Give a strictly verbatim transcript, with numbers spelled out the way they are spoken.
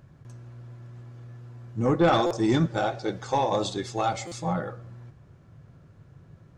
No doubt the impact had caused a flash of fire.